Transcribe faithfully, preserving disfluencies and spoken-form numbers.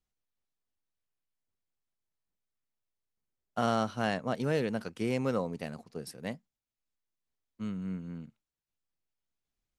ああ、はい。まあ、いわゆるなんかゲーム脳みたいなことですよね。うんうんうん。